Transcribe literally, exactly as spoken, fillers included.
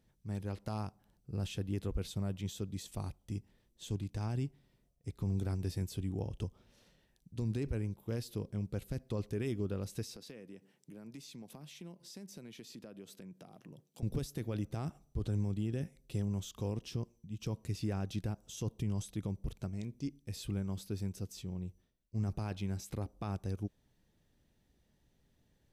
ma in realtà lascia dietro personaggi insoddisfatti, solitari e con un grande senso di vuoto. Don Draper in questo è un perfetto alter ego della stessa serie, grandissimo fascino senza necessità di ostentarlo. Con queste qualità potremmo dire che è uno scorcio di ciò che si agita sotto i nostri comportamenti e sulle nostre sensazioni. Una pagina strappata e rubata